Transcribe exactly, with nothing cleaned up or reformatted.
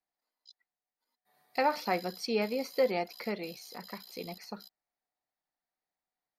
Efallai fod tuedd i ystyried cyrris ac ati'n ecsotig.